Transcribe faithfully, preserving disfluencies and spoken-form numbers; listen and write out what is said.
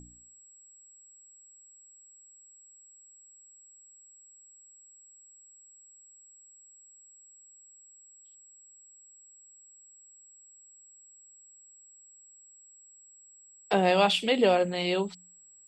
Ah, eu acho melhor, né? Eu